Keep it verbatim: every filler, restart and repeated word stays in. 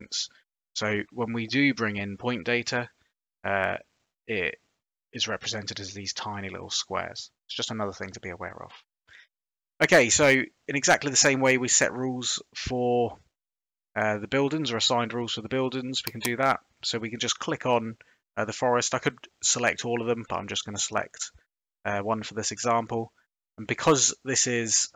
So when we do bring in point data, uh, it is represented as these tiny little squares. It's just another thing to be aware of. Okay, so in exactly the same way we set rules for uh, the buildings, or assigned rules for the buildings, we can do that. So we can just click on uh, the forest. I could select all of them, but I'm just going to select uh, one for this example. And because this is